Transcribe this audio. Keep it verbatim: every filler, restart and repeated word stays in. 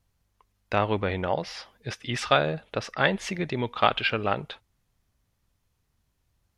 Darüber hinaus ist Israel das einzige demokratische Land